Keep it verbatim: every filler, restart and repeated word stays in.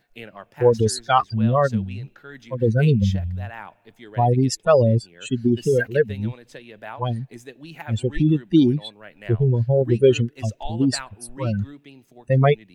in our pastors as well. So we encourage you to check that out if you're ready to get plugged in here. The second thing I want to tell you about is that we have Regroup going on right now. Regroup is all about regrouping for community.